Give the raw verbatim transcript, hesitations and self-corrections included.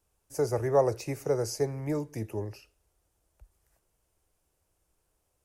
arriba a la xifra de cent mil títols.